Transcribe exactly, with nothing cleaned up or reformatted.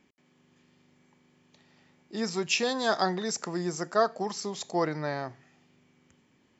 изучение английского языка курсы ускоренные